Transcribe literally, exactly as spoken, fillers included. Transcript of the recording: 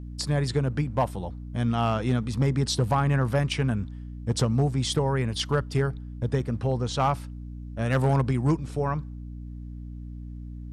Cincinnati's going to beat Buffalo. And, uh, you know, maybe it's divine intervention and it's a movie story and it's script here that they can pull this off. And everyone will be rooting for them.